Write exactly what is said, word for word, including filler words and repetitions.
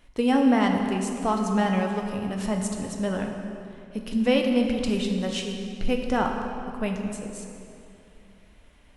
The young man, at least, thought his manner of looking an offence to Miss Miller. It conveyed an imputation that she picked up acquaintances.